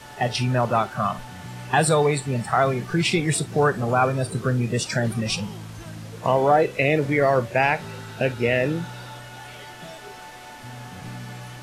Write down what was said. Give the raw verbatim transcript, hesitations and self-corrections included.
at gmail dot com. As always, we entirely appreciate your support in allowing us to bring you this transmission. All right, and we are back again.